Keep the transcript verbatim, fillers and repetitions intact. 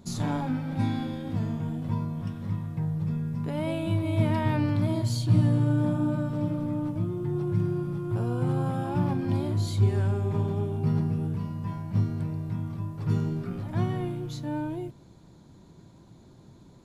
Baby, I miss you. Oh, I miss you. I'm sorry.